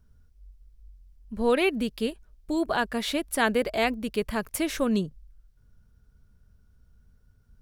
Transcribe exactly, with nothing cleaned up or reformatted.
ভোরের দিকে পূব আকাশে চাঁদের একদিকে থাকছে শনি।